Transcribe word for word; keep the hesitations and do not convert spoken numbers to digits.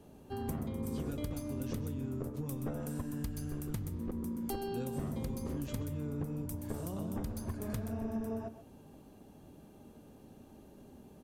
qui va par la joyeux bois vert, le rendre plus joyeux.